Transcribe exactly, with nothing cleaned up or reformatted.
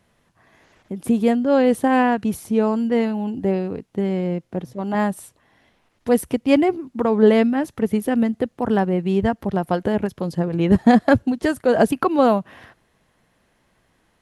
siguiendo esa visión de, un, de, de personas pues que tienen problemas precisamente por la bebida, por la falta de responsabilidad, muchas cosas, así como